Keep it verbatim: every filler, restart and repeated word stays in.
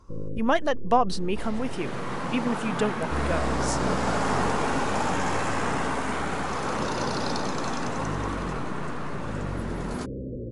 You might let Bobs and me come with you, even if you don't want the girls.